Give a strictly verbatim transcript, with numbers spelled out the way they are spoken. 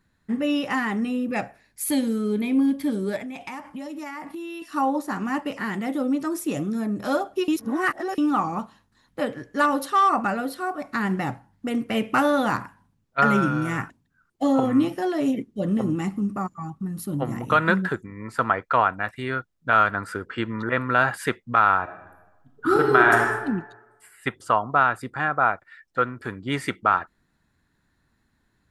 ไปอ่านในแบบสื่อในมือถือในแอปเยอะแยะที่เขาสามารถไปอ่านได้โดยไม่ต้องเสียเงินเออพี่คิดว่าเออจริงเหรอแต่เราชอบอ่ะเราชอบไปอ่านแบบเป็นเปเปอร์อ่ะเอ่อะไรอย่างเงี้ยอเออผมเนี่ยก็เลยเหตุผลหนึ่งไหมคุณปอมันส่วนใหญ่ผมก็นึพี่ว่า กถึงสมัยก่อนนะที่เอ่อหนังสือพิมพ์เล่มละสิบบาทขึ้นมาสิบสองบาทสิบห้าบาทจนถึงยี่สิบบาท